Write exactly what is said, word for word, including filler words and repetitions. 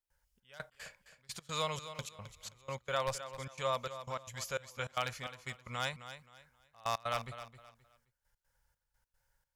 Jak bys tu sezónu začal? Sezónu, která vlastně skončila bez toho, aniž byste hráli finálový turnaj. A rád bych